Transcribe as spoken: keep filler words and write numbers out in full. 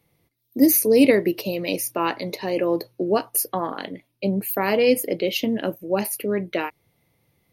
This later became a spot entitled "What's On" in Friday's edition of "Westward Diary".